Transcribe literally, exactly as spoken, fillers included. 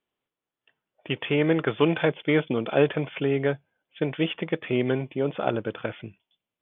Die Themen Gesundheitswesen und Altenpflege sind wichtige Themen, die uns alle betreffen.